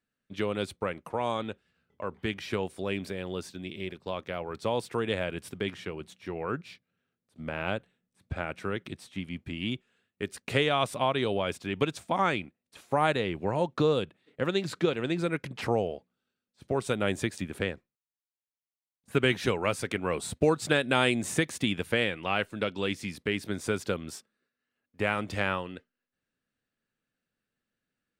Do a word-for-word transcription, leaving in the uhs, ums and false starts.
Join us, Brent Cron, our Big Show Flames analyst in the eight o'clock hour. It's all straight ahead. It's the Big Show. It's George. It's Matt. It's Patrick. It's G V P. It's chaos audio-wise today, but it's fine. It's Friday. We're all good. Everything's good. Everything's under control. Sportsnet nine sixty, The Fan. It's the Big Show, Russick and Rose. Sportsnet nine sixty, The Fan, live from Doug Lacey's Basement Systems, downtown